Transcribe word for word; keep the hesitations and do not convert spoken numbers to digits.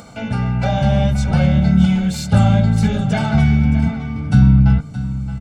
That's when you start to doubt.